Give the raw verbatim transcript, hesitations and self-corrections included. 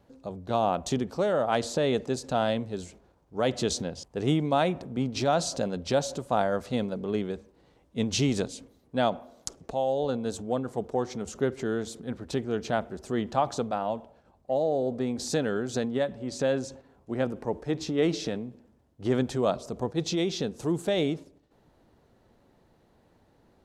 of God, to declare, I say at this time, His righteousness, that He might be just and the justifier of him that believeth in Jesus. Now, Paul, in this wonderful portion of Scriptures, in particular chapter three, talks about all being sinners, and yet he says we have the propitiation given to us. The propitiation through faith